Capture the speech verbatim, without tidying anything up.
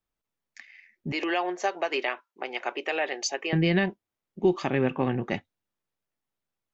Diru-laguntzak badira, baina kapitalaren zati handiena guk jarri beharko genuke.